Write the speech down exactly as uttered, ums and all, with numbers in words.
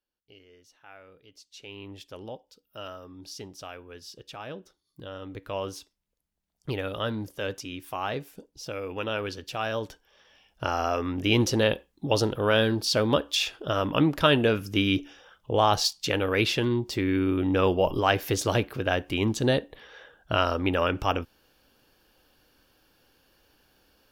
is how it's changed a lot um, since I was a child. Um, because, you know, I'm thirty-five. So when I was a child, um, the internet wasn't around so much. Um, I'm kind of the last generation to know what life is like without the internet. Um, you know, I'm part of